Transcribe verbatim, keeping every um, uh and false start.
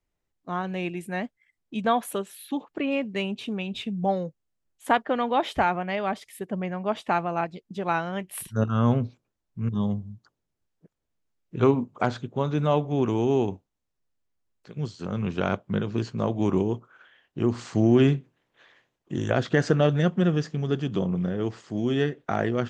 lá neles, né? E, nossa, surpreendentemente bom. Sabe que eu não gostava, né? Eu acho que você também não gostava lá de, de lá antes. Não, não. Eu acho que quando inaugurou, tem uns anos já, a primeira vez que inaugurou, eu fui, e acho que essa não é nem a primeira vez que muda de dono, né? Eu fui, aí eu